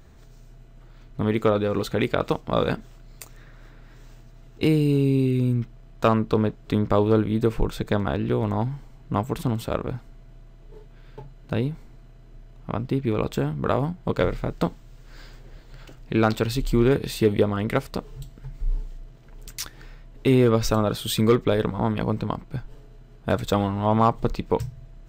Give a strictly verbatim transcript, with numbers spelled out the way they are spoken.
Non mi ricordo di averlo scaricato, vabbè. E intanto metto in pausa il video, forse che è meglio o no? No, forse non serve. Dai, avanti, più veloce, bravo, ok, perfetto. Il launcher si chiude, si avvia Minecraft. E basta andare su single player, mamma mia quante mappe. Eh, facciamo una nuova mappa tipo